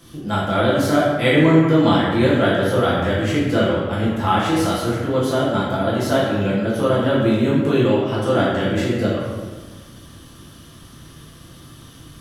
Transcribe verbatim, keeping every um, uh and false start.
नाताळा दिसा Edmund the martyr राजाचो राज्याभिशेक जालो आनी धाशें सांसठ वर्सा नाताळा दिसा इंग्लंडाचो राजा विल्यम पयलो हाचो राज्याभिशेक जालो.